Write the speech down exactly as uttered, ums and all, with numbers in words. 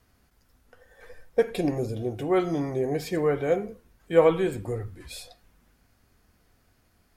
Akken medlent wallen-nni i t-iwalan, yeɣli deg urebbi-s.